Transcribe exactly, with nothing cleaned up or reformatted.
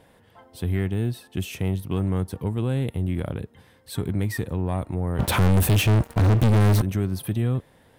So here it is. Just change the blend mode to overlay and you got it. So it makes it a lot more time efficient. I hope you guys enjoyed this video.